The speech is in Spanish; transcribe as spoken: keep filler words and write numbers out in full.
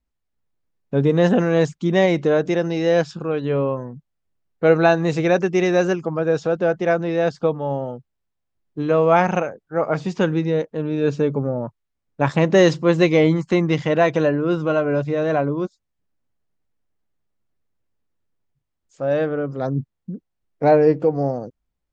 Lo tienes en una esquina y te va tirando ideas rollo. Pero en plan, ni siquiera te tira ideas del combate, solo te va tirando ideas como lo vas. ra- ro- ¿Has visto el vídeo, el vídeo ese como la gente después de que Einstein dijera que la luz va a la velocidad de la luz? ¿Sabes? Pero en plan, claro, es como